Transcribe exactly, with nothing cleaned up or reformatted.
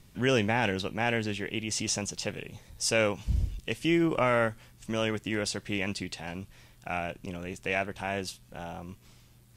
really matters. What matters is your A D C sensitivity. So if you are familiar with the U S R P N two ten, uh, you know, they, they advertise um,